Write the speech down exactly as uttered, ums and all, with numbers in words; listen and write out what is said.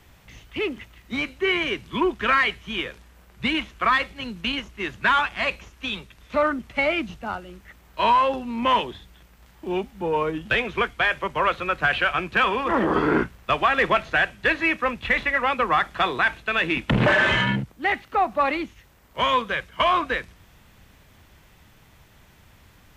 Extinct? It did. Look right here. This frightening beast is now extinct. Turn page, darling. Almost. Oh, boy. Things look bad for Boris and Natasha until the wily What's That, dizzy from chasing around the rock, collapsed in a heap. Let's go, Boris. Hold it, hold it.